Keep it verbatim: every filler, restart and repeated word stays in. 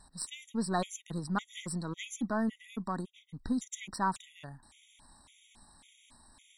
It was later that his mother wasn't a lazy bone in her body and Peter takes after her.